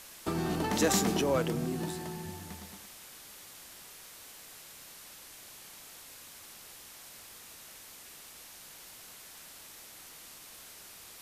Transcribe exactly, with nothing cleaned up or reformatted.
Just enjoy the music.